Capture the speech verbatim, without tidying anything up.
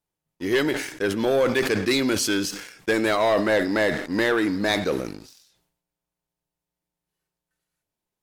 You hear me? There's more Nicodemuses than there are Mag- Mag- Mary Magdalens.